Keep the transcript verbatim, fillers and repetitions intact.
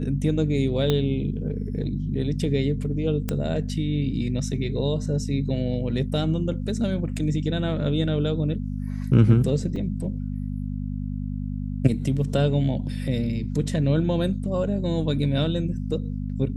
entiendo que igual el, el, el hecho de que haya perdido al Tadachi y no sé qué cosas, así como le estaban dando el pésame porque ni siquiera na- habían hablado con él en Ujú. todo ese tiempo. El tipo estaba como, eh, pucha, no es el momento ahora como para que me hablen de esto.